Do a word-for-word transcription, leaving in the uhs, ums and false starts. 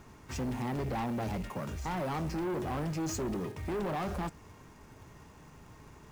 handed down by headquarters. Hi, I'm Drew with R and G Subaru. Hear what our customers